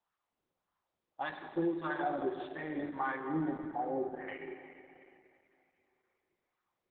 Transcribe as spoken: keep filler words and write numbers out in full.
I suppose I ought to stay in my room all day.